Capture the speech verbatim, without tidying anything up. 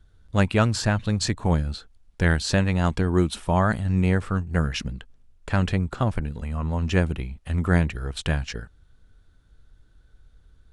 Like young sapling sequoias, they are sending out their roots far and near for nourishment, counting confidently on longevity and grandeur of stature.